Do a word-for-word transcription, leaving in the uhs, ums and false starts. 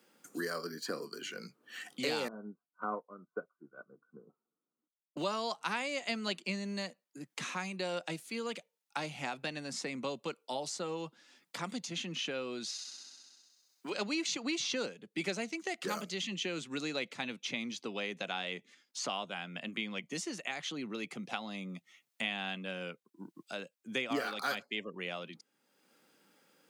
reality television. Yeah. And how unsexy that makes me. Well, I am like in kind of, I feel like I have been in the same boat, but also competition shows, we should, we should, because I think that competition yeah. shows really like kind of changed the way that I saw them and being like, this is actually really compelling. And uh, uh, they are yeah, like I, my favorite reality.